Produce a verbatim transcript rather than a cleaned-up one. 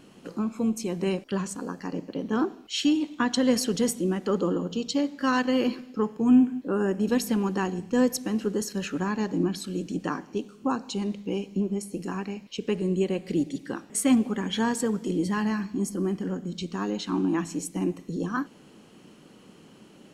în funcție de clasa la care predă, și acele sugestii metodologice care propun diverse modalități pentru desfășurarea demersului didactic, cu accent pe investigare și pe gândire critică. Se încurajează utilizarea instrumentelor digitale și a unui asistent I A.